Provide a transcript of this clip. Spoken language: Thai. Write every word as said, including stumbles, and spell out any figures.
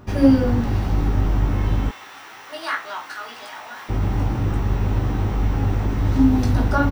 คือไม่อยากหลอกเขาอีกแล้วอะแต่ก็